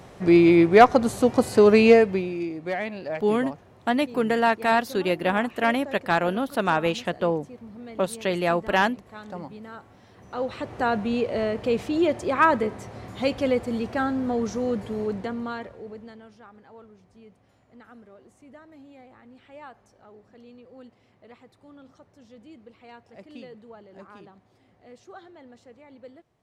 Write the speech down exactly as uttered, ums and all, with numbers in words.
પૂર્ણ અને કુંડલાકાર સૂર્યગ્રહણ ત્રણેય પ્રકારોનો સમાવેશ હતો. ઓસ્ટ્રેલિયા ઉપરાંત